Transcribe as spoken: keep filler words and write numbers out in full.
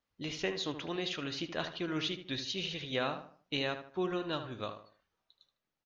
Les scènes sont tournées sur le site archéologique de Sigiriya et à Polonnaruva.